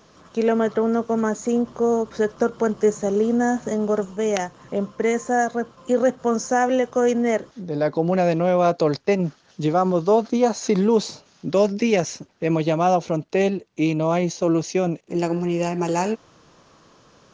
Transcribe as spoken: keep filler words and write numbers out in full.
Kilómetro uno coma cinco, sector Puente Salinas, en Gorbea. Empresa re- irresponsable Coiner. De la comuna de Nueva Tolten. Llevamos dos días sin luz. Dos días. Hemos llamado a Frontel y no hay solución. En la comunidad de Malal.